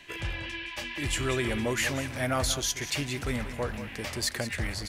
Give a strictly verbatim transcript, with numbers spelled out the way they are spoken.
It's really emotionally and also strategically important that this country is